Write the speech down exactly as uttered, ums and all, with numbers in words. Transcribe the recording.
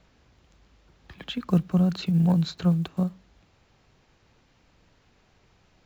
включи корпорацию монстров два